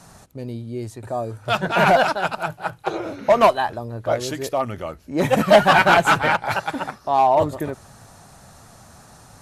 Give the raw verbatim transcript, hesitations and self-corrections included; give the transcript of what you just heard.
many years ago. Well, not that long ago. About six stone ago. Yeah. Oh, I was going to...